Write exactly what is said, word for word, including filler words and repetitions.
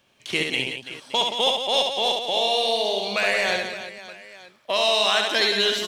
kidney. Oh, oh, oh, oh man. Oh, I tell you this.